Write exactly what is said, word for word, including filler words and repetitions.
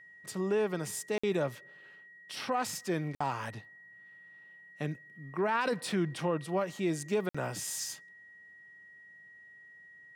to live in a state of trust in God and gratitude towards what he has given us,